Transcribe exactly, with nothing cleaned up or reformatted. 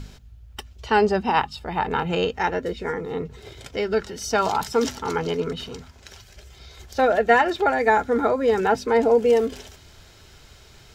tons of hats for Hat Not Hate out of this yarn, and they looked so awesome on my knitting machine. So that is what I got from Hobium. That's my Hobium